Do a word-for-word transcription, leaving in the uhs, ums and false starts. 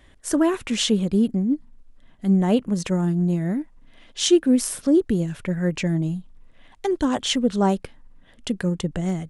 So after she had eaten, and night was drawing near, she grew sleepy after her journey, and thought she would like to go to bed.